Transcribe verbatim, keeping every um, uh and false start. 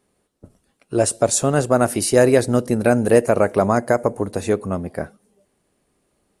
Les persones beneficiàries no tindran dret a reclamar cap aportació econòmica.